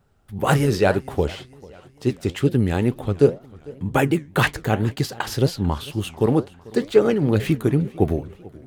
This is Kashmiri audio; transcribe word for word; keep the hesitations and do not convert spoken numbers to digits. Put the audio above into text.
واریاہ زیادٕ خۄش ز ژےٚ چھُتھ میانہ کھۄتہٕ بڑِ کتھ کرنہٕ کس اثرس محسوس کوٚرمت تہٕ چٲنۍ معٲفی کٔرٕم قبول۔